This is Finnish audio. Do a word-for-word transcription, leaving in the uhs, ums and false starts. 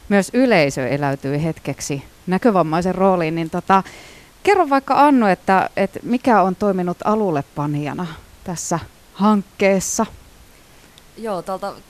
myös yleisö eläytyy hetkeksi näkövammaisen rooliin, niin tota, kerro vaikka Annu, että, että mikä on toiminut alullepanijana tässä hankkeessa? Joo, täältä